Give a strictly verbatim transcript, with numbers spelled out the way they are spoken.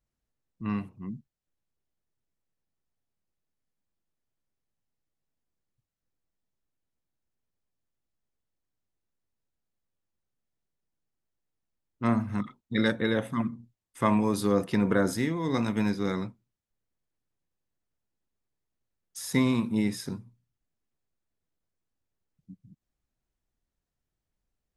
Uhum. Aham. Ele é, ele é fam- famoso aqui no Brasil ou lá na Venezuela? Sim, isso.